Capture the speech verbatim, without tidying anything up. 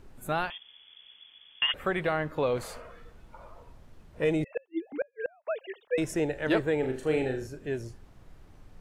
It's not pretty darn close. And you said spacing, everything yep. in between is is